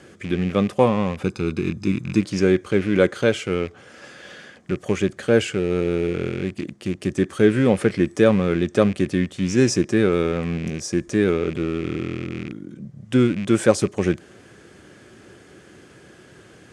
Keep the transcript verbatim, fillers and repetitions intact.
depuis deux mille vingt-trois. Hein, en fait, dès, dès, dès qu'ils avaient prévu la crèche, euh, le projet de crèche euh, qui, qui était prévu, en fait, les termes, les termes qui étaient utilisés, c'était, euh, c'était euh, de, de, de faire ce projet de